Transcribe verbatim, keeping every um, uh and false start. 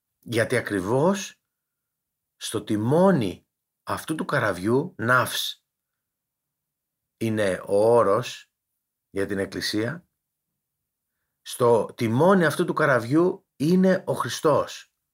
Γιατί ακριβώς στο τιμόνι αυτού του καραβιού, ναύς είναι ο όρος για την Εκκλησία, στο τιμόνι αυτού του καραβιού είναι ο Χριστός,